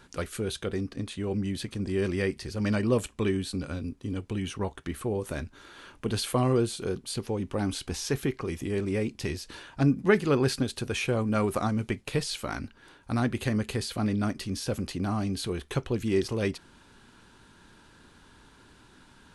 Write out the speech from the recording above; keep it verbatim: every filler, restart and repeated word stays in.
I first got in, into your music in the early eighties. I mean, I loved blues and, and you know, blues rock before then. But as far as uh, Savoy Brown specifically, the early eighties, and regular listeners to the show know that I'm a big Kiss fan, and I became a Kiss fan in nineteen seventy-nine, so a couple of years later.